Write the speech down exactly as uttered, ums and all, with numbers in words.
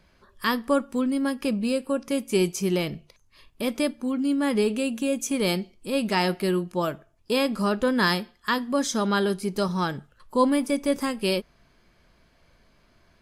আকবর পূর্ণিমাকে বিয়ে করতে চেয়েছিলেন। এতে পূর্ণিমা রেগে গিয়েছিলেন এই গায়কের উপর। এ ঘটনায় আকবর সমালোচিত হন। কমে যেতে থাকে